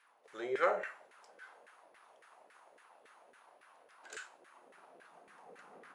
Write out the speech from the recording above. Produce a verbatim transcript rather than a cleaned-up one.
lever.